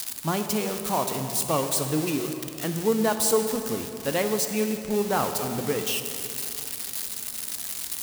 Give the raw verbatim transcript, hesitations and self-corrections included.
My tail caught in the spokes of the wheel and wound up so quickly that I was nearly pulled out on the bridge.